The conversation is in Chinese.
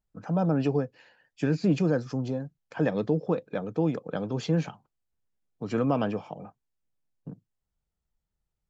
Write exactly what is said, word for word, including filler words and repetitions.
他慢慢的就会觉得自己就在这中间，他两个都会，两个都有，两个都欣赏，我觉得慢慢就好了。